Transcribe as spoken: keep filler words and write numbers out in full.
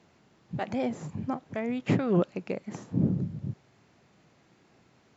but that is not very true I guess